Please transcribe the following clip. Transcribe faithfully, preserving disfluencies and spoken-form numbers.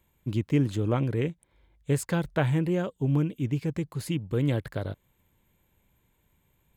ᱜᱤᱛᱤᱞ ᱡᱚᱞᱟᱝ ᱨᱮ ᱮᱥᱠᱟᱨ ᱛᱟᱦᱮᱱ ᱨᱮᱭᱟᱜ ᱩᱢᱟᱹᱱ ᱤᱫᱤ ᱠᱟᱛᱮ ᱠᱩᱥᱤ ᱵᱟᱹᱧ ᱟᱴᱠᱟᱨᱟ ᱾